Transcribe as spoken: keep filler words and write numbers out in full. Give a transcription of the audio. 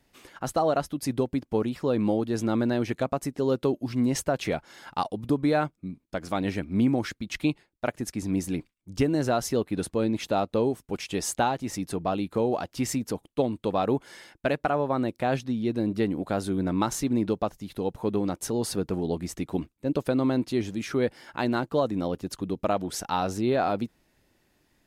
A stále rastúci dopyt po rýchlej móde znamenajú, že kapacity letov už nestačia a obdobia, takzvané že mimo špičky, prakticky zmizli. Denné zásielky do Spojených štátov v počte státisícov balíkov a tisícoch tón tovaru prepravované každý jeden deň ukazujú na masívny dopad týchto obchodov na celosvetovú logistiku. Tento fenomén tiež zvyšuje aj náklady na leteckú dopravu z Ázie a vy